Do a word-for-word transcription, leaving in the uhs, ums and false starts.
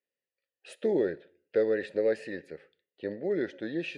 Стоит, товарищ Новосельцев, тем более, что я считаю,